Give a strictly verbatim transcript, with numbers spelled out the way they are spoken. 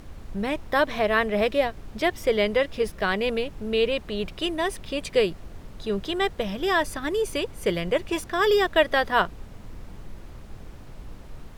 मैं तब हैरान रह गया जब सिलेंडर खिसकाने में मेरे पीठ की नस खिंच गई, क्योंकि मैं पहले आसानी से सिलेंडर खिसका लिया करता था।